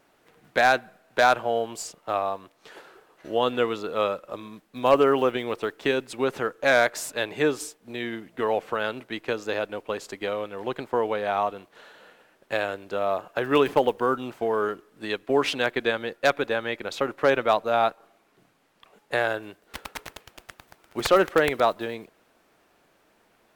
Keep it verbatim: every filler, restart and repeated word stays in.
bad bad homes. Um, one, there was a, a mother living with her kids with her ex and his new girlfriend because they had no place to go and they were looking for a way out. And and uh, I really felt a burden for the abortion epidemic, epidemic, and I started praying about that. And we started praying about doing